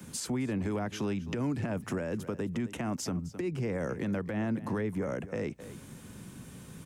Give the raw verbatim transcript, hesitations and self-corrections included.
Sweden who actually don't have dreads, but they do count some big hair in their band Graveyard. Hey.